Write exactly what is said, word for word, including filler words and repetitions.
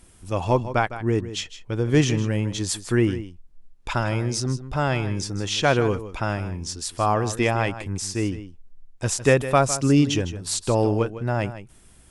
the Hogback Ridge, where the vision range is free. Pines and pines and the shadow of pines as far as the eye can see. A steadfast legion of stalwart knight,